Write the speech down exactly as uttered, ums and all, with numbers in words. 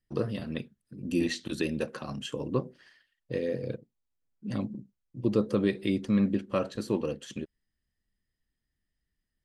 Yani giriş düzeyinde kalmış oldu. Ee, yani bu da tabii eğitimin bir parçası olarak düşünüyorum.